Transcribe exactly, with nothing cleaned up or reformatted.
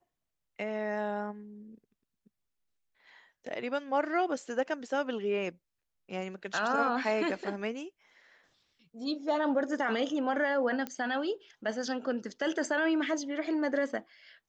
آم، تقريبا مرة، بس ده كان بسبب الغياب، يعني ما كانش بسبب اه. حاجة، فاهماني؟ دي فعلا برضه اتعملت لي مره وانا في ثانوي، بس عشان كنت في ثالثه ثانوي ما حدش بيروح المدرسه.